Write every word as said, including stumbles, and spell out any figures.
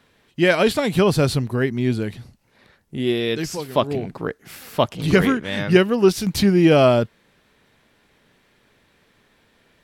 Yeah, Ice Nine Kills has some great music. Yeah, it's fucking, fucking great. Fucking you great, ever, man. You ever listen to the... Uh,